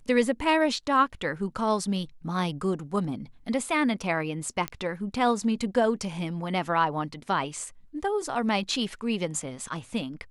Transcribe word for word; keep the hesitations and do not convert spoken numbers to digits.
There is a parish doctor who calls me my good woman, and a sanitary inspector who tells me to go to him whenever I want advice. Those are my chief grievances, I think.